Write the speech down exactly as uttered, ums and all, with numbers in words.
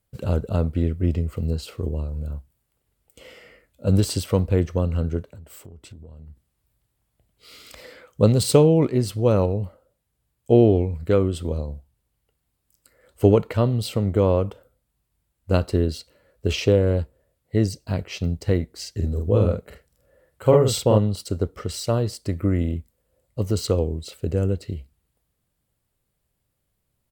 I'll, I'll be reading from this for a while now. And this is from page one hundred forty-one. When the soul is well, all goes well. For what comes from God, that is, the share his action takes in the work, corresponds to the precise degree of the soul's fidelity.